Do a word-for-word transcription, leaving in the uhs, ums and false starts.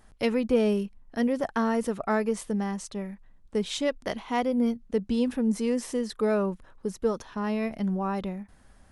Every day, under the eyes of Argus the master, the ship that had in it the beam from Zeus's grove was built higher and wider.